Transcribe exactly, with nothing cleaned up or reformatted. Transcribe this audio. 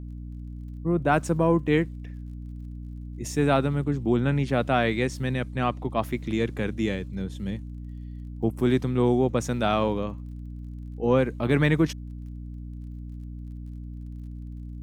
Bro that's about it. इससे ज़्यादा मैं कुछ बोलना नहीं चाहता। आई गेस मैंने अपने आप को काफ़ी क्लियर कर दिया है इतने उसमें। होपफुली तुम लोगों को पसंद आया होगा, और अगर मैंने कुछ